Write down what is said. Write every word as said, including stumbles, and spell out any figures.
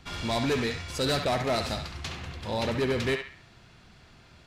मामले में सजा काट रहा था और अभी अभी अपडेट